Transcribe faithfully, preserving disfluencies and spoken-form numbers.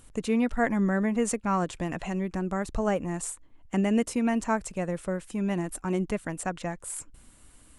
The junior partner murmured his acknowledgement of Henry Dunbar's politeness, and then the two men talked together for a few minutes on indifferent subjects.